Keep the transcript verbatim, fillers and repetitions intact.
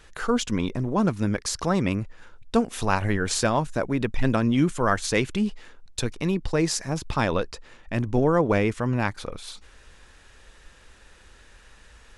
cursed me, and one of them, exclaiming, "Don't flatter yourself that we depend on you for our safety," took any place as pilot, and bore away from Naxos.